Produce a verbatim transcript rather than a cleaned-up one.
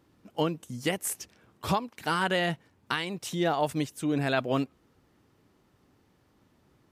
Und jetzt kommt gerade ein Tier auf mich zu in Hellerbrunn.